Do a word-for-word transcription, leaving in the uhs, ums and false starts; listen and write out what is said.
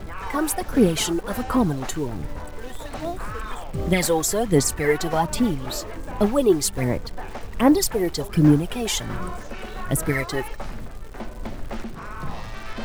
comes the creation of a common tool. There's also the spirit of our teams, a winning spirit, and a spirit of communication, a spirit of